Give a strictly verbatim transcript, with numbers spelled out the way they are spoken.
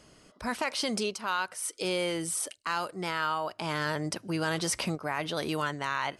Perfection Detox is out now, and we want to just congratulate you on that.